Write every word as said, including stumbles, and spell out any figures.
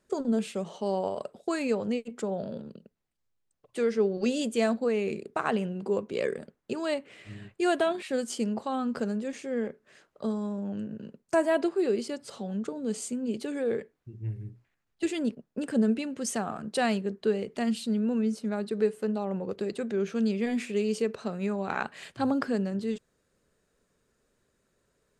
动的时候会有那种，就是无意间会霸凌过别人，因为嗯因为当时的情况可能就是，嗯，大家都会有一些从众的心理，就是嗯嗯就是你你可能并不想站一个队，但是你莫名其妙就被分到了某个队，就比如说你认识的一些朋友啊，他们可能就